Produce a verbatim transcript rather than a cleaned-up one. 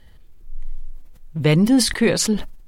Vanvidskørsel